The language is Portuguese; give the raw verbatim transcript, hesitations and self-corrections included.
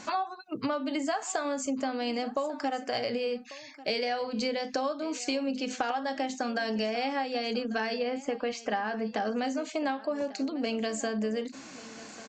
uma mobilização, assim, também, né? Pô, o cara, tá, ele, ele é o diretor de um filme que fala da questão da guerra e aí ele vai e é sequestrado e tal. Mas no final correu tudo bem, graças a Deus. Ele